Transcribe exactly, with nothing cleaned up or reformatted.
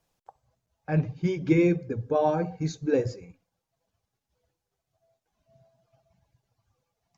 And he gave the boy his blessing.